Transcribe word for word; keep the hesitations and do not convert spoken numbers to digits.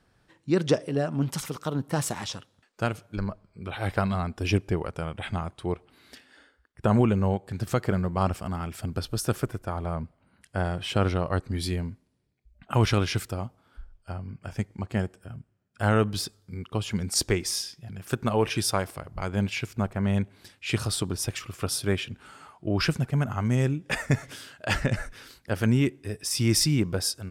يرجع إلى منتصف القرن التاسع عشر. تعرف لما رح أحكي أنا عن تجربتي وقتها رحنا على التور، كنت أقول إنه كنت مفكر إنه بعرف أنا على الفن، بس بس فتت على شارجة آرت ميوزيوم. أول شغلة شفتها I think ما كانت Arabs in costume in space، يعني فتنا أول شيء ساي فاي، بعدين شفنا كمان شيء خاصه بالسكشوال فرستريشن، وشفنا كمان أعمال فنية سياسية بس